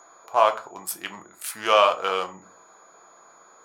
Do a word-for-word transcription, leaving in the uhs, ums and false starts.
Park uns eben für ähm,